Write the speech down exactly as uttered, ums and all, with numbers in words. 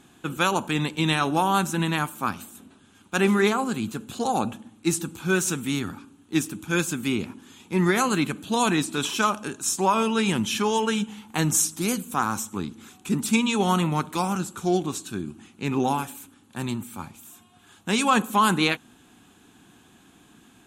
develop in, in our lives and in our faith. But in reality, to plod is to persevere, is to persevere. In reality, to plod is to show, slowly and surely and steadfastly continue on in what God has called us to in life and in faith. Now, you won't find the